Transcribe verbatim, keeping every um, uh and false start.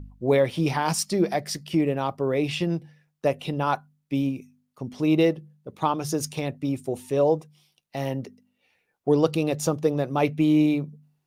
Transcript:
where he has to execute an operation that cannot be completed. The promises can't be fulfilled. And we're looking at something that might be